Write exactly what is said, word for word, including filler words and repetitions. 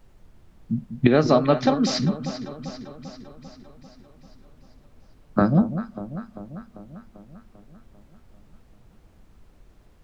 Biraz anlatır mısın? Hı hı.